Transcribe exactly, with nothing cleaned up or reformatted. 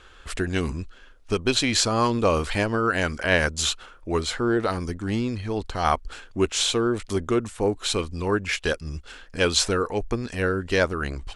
Afternoon, the busy sound of hammer and adze was heard on the green hilltop which served the good folks of Nordstetten as their open-air gathering